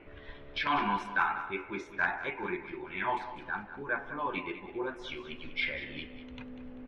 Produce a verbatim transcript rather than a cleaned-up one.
Ciò nonostante, questa ecoregione ospita ancora floride popolazioni di uccelli.